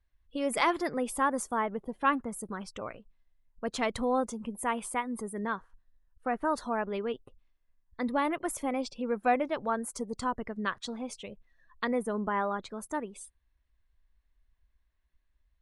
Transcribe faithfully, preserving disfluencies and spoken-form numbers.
He was evidently satisfied with the frankness of my story, which I told in concise sentences enough, for I felt horribly weak, and when it was finished he reverted at once to the topic of natural history and his own biological studies.